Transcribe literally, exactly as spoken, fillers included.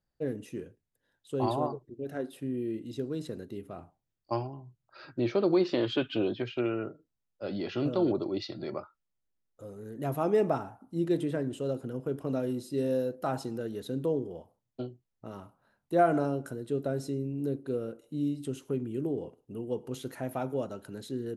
个人去，所以说就哦不会太去一些危险的地方。哦，你说的危险是指就是呃野生动物的危险，对吧？呃，两方面吧，一个就像你说的，可能会碰到一些大型的野生动物嗯，啊。第二呢，可能就担心那个一就是会迷路，如果不是开发过的，可能是